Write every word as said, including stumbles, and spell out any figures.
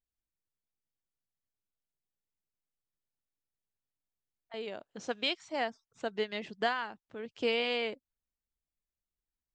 Aí, ó. Eu sabia que você ia saber me ajudar, porque